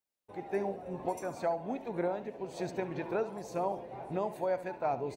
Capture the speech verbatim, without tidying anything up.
que tem um, um potencial muito grande, para o sistema de transmissão não foi afetado.